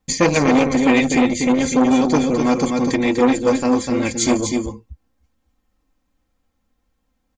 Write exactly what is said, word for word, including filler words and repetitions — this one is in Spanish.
Esta es la mayor diferencia del diseño sobre otros formatos contenedores basados en archivo.